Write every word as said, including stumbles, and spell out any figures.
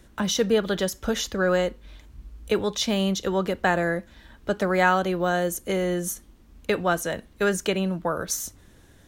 I should be able to just push through it. It will change. It will get better. But the reality was, is it wasn't. It was getting worse.